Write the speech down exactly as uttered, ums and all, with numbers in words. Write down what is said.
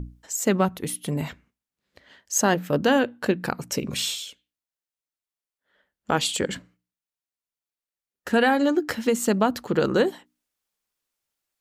Sebat üstüne. Sayfada kırk altıymış. Başlıyorum. Kararlılık ve sebat kuralı